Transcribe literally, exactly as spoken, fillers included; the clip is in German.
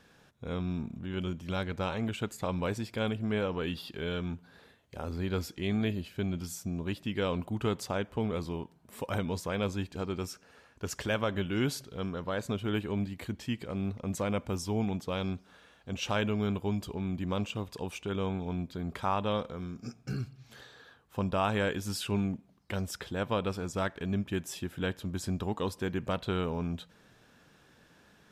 Ähm, wie wir die Lage da eingeschätzt haben, weiß ich gar nicht mehr, aber ich ähm, ja, sehe das ähnlich. Ich finde, das ist ein richtiger und guter Zeitpunkt. Also vor allem aus seiner Sicht hat er das, das clever gelöst. Ähm, er weiß natürlich um die Kritik an, an seiner Person und seinen Entscheidungen rund um die Mannschaftsaufstellung und den Kader. Ähm, von daher ist es schon ganz clever, dass er sagt, er nimmt jetzt hier vielleicht so ein bisschen Druck aus der Debatte und